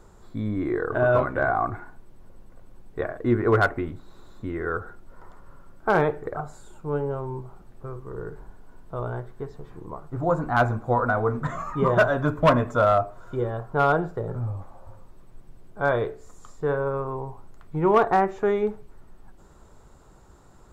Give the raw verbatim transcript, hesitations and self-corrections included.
here. We're uh, going down. Yeah, even it would have to be here. Alright, yeah. I'll swing them over. Oh, and I guess I should mark. If it wasn't as important, I wouldn't. Yeah. At this point, it's uh. Yeah. No, I understand. Oh. All right. So, you know what? Actually,